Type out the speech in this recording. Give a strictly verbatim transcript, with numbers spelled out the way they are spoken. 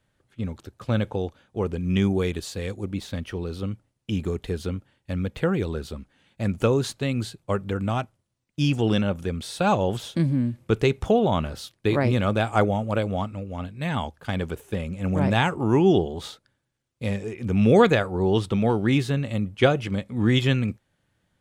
You know, the clinical or the new way to say it would be sensualism, egotism, and materialism. And those things are, they're not evil in of themselves, mm-hmm. but they pull on us. They, right. You know, that I want what I want and I want it now kind of a thing. And when right. that rules, uh, the more that rules, the more reason and judgment, reason